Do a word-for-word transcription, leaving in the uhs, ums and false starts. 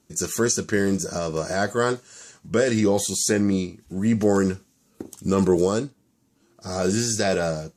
It's the first appearance of uh, Acheron, but he also sent me Reborn number one. Uh, this is that uh,